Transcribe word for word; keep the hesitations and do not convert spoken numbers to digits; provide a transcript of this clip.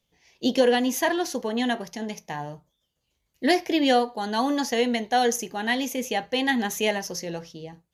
y que organizarlo suponía una cuestión de Estado. Lo escribió cuando aún no se había inventado el psicoanálisis y apenas nacía la sociología.